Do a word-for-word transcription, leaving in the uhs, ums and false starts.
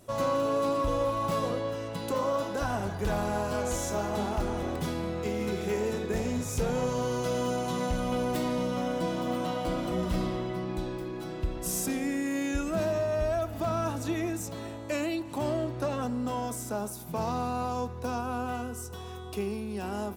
Toda graça e redenção se levardes em conta nossas faltas, quem a